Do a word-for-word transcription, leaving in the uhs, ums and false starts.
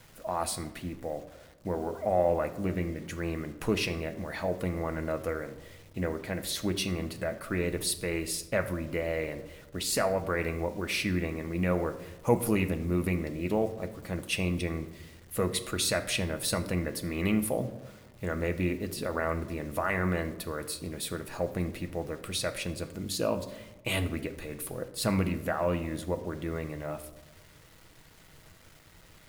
awesome people where we're all like living the dream and pushing it, and we're helping one another, and you know, we're kind of switching into that creative space every day, and we're celebrating what we're shooting, and we know we're hopefully even moving the needle, like we're kind of changing folks' perception of something that's meaningful. You know, maybe it's around the environment, or it's, you know, sort of helping people, their perceptions of themselves, and we get paid for it. Somebody values what we're doing enough.